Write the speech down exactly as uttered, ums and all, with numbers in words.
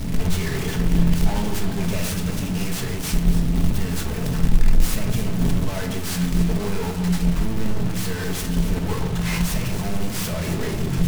interior, all of them we get from the Venezuela, Venezuela, second largest oil proven reserves in the world, second only Saudi Arabia.